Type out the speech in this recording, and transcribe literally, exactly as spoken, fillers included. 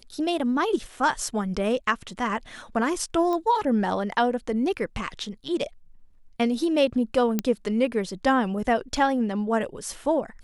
He made a mighty fuss one day after that when I stole a watermelon out of the nigger patch and ate it. And he made me go and give the niggers a dime without telling them what it was for.